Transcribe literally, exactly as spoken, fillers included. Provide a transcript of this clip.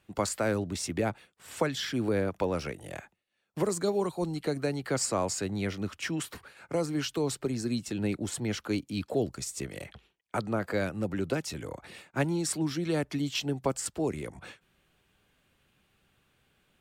поставил бы себя в фальшивое положение. В разговорах он никогда не касался нежных чувств, разве что с презрительной усмешкой и колкостями. Однако наблюдателю они служили отличным подспорьем.